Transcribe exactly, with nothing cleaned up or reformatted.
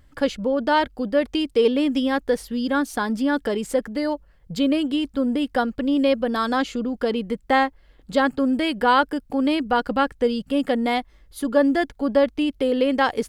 खशबोदार कुदरती तेलें दियां तस्वीरां सांझियां करी सकदे ओ जि'नें गी तुं'दी कंपनी ने बनाना शुरू करी दित्ता ऐ, जां तुं'दे गाह्क कु'नें बक्ख बक्ख तरीकें कन्नै सुगंधत कुदरती तेलें दा